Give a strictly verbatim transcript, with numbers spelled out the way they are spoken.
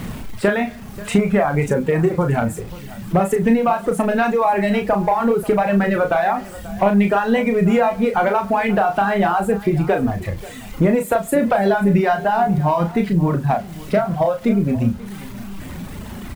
चलें ठीक है, आगे चलते हैं। देखो ध्यान से, बस इतनी बात को समझना, जो ऑर्गेनिक कंपाउंड उसके बारे में मैंने बताया, और निकालने की विधि आपकी अगला पॉइंट आता है यहाँ से फिजिकल मेथड, यानी सबसे पहला विधि आता है भौतिक गुणधर्म। क्या? भौतिक विधि।